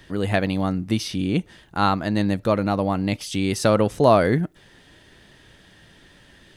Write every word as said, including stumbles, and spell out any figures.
really have anyone this year. Um, and then they've got another one next year. So it'll flow.